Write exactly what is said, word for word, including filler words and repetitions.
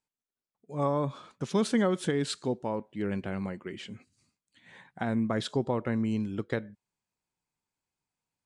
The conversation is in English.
Uh, the first thing I would say is scope out your entire migration. And by scope out, I mean look at